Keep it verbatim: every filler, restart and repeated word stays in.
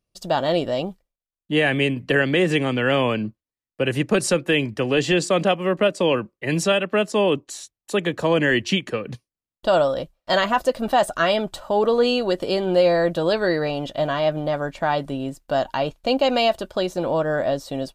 just about anything. Yeah, I mean, they're amazing on their own, but if you put something delicious on top of a pretzel or inside a pretzel, it's it's like a culinary cheat code. Totally. And I have to confess, I am totally within their delivery range, and I have never tried these, but I think I may have to place an order as soon as